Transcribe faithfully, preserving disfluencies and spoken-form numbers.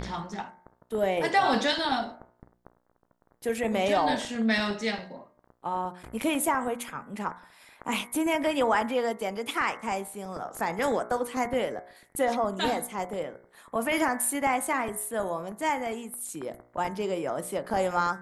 躺脚。对。但我真的就是没有，真的是没有见过。哦，你可以下回尝尝。哎，今天跟你玩这个简直太开心了，反正我都猜对了，最后你也猜对了。我非常期待下一次我们再在一起玩这个游戏，可以吗？